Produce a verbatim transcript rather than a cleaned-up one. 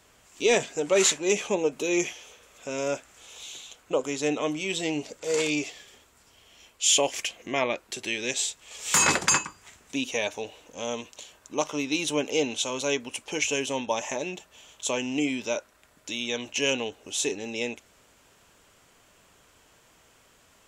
yeah, then basically what I'm going to do, uh, knock these in. I'm using a soft mallet to do this. Be careful. Um, luckily these went in, so I was able to push those on by hand, so I knew that the um, journal was sitting in the end.